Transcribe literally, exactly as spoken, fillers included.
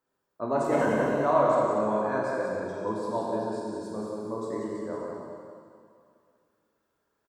Unless you have a million dollars and you want to spend, which most small businesses, most most agents don't.